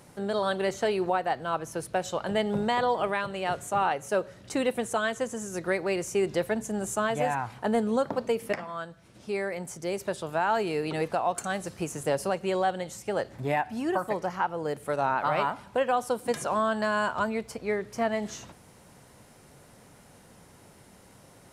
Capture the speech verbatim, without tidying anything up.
In the middle, I'm going to show you why that knob is so special. And then metal around the outside. So two different sizes. This is a great way to see the difference in the sizes. Yeah. And then look what they fit on here in today's special value. You know, we've got all kinds of pieces there. So like the eleven inch skillet. Yeah. Beautiful Perfect. to have a lid for that, uh-huh. right? But it also fits on uh, on your t your ten inch